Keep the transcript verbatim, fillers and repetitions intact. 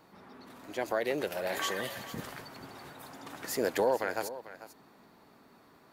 Jump right into that, actually. I seen the door open. I thought